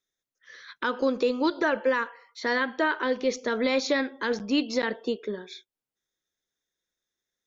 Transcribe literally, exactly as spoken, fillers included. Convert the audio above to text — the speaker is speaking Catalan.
El contingut del pla s'adapta al que estableixen els dits articles.